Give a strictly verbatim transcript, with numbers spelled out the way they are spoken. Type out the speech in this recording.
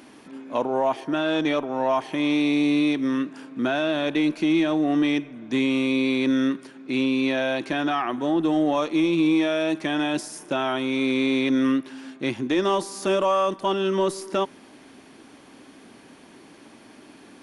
الرحمن الرحيم مالك يوم الدين إياك نعبد وإياك نستعين اهدنا الصراط المستقيم